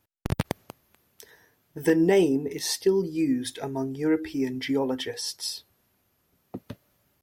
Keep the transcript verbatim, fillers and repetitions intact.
The name is still used among European geologists.